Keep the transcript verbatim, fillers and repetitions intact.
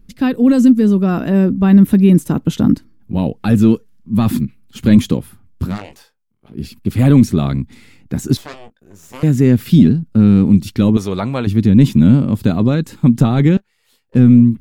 Oder sind wir sogar äh, bei einem Vergehenstatbestand? Wow, also Waffen, Sprengstoff, Brand, ich, Gefährdungslagen, das ist schon sehr, sehr viel. Äh, und ich glaube, so langweilig wird ja nicht, ne? Auf der Arbeit am Tage. Ähm,